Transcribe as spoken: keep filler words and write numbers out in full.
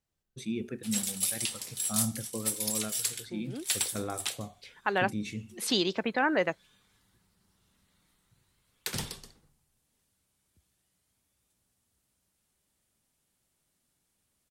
Così e poi prendiamo magari qualche Fanta, Coca-Cola, cose così, Mhm. oltre all'acqua. Che Allora, dici? sì, ricapitolando, hai detto